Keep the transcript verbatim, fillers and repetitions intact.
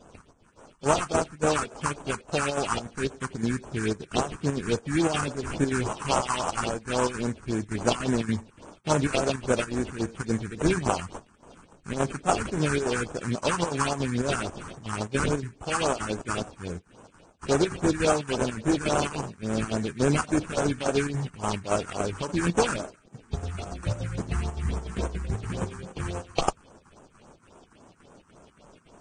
One month ago, I took the poll on Facebook and YouTube asking if you wanted to see how I go into designing one of the items that I usually put into the greenhouse. And surprisingly, it's an overwhelming yes, uh, very polarized actually. So this video, we're going to do that, and it may not be for everybody, uh, but I hope you enjoy it.